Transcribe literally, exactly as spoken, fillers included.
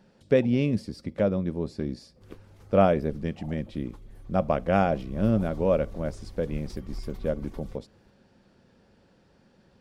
experiências que cada um de vocês traz, evidentemente, na bagagem. Ana agora com essa experiência de Santiago de Compostela.